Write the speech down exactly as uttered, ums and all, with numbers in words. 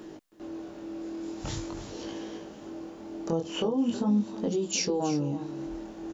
под солнцем риччоне